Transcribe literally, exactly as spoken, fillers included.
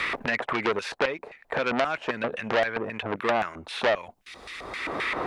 Next we get a stake, cut a notch in it, and drive it into the ground. So,